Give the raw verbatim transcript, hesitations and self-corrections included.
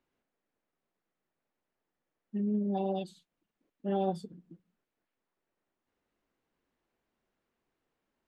ماشي. ماشي.